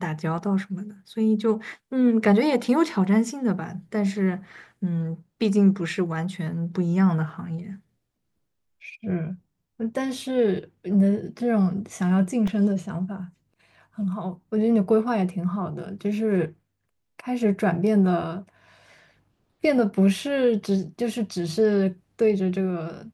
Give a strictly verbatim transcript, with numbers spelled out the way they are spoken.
打交道什么的，所以就嗯，感觉也挺有挑战性的吧。但是嗯，毕竟不是完全不一样的行业。是，但是你的这种想要晋升的想法很好，我觉得你的规划也挺好的，就是开始转变的，变得不是只就是只是对着这个